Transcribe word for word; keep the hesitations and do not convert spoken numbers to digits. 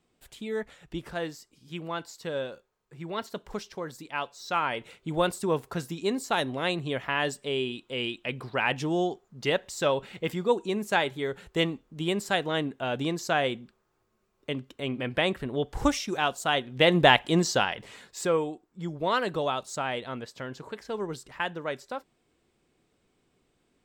here because he wants to he wants to push towards the outside. He wants to have, because the inside line here has a, a a gradual dip. So if you go inside here, then the inside line, uh, the inside and, and embankment will push you outside, then back inside. So you want to go outside on this turn. So Quicksilver was had the right stuff.